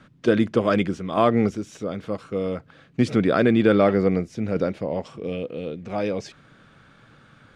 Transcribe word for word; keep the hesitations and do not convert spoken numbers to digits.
da liegt doch einiges im Argen. Es ist einfach äh, nicht nur die eine Niederlage, sondern es sind halt einfach auch äh, drei aus